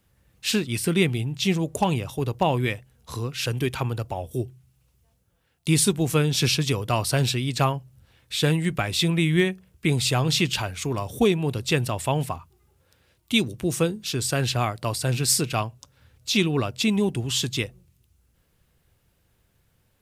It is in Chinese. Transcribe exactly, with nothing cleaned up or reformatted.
是以色列民进入旷野后的抱怨和神对他们的保护。第四部分是十九到三十一章，神与百姓立约，并详细阐述了会幕的建造方法。第五部分是三十二到三十四章，记录了金牛犊事件。